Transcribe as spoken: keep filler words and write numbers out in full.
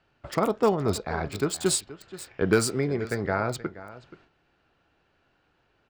Try to throw in those adjectives. Just, it doesn't mean anything, guys, but